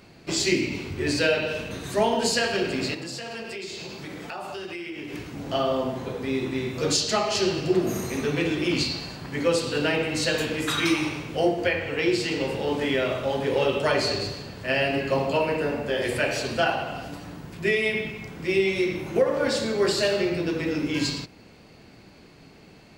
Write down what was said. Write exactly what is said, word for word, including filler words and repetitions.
You see, is that from the seventies, in the seventies, after the, um, the, the construction boom in the Middle East, because of the nineteen seventy-three OPEC raising of all the, uh, all the oil prices and the concomitant uh, effects of that, the, the workers we were sending to the Middle East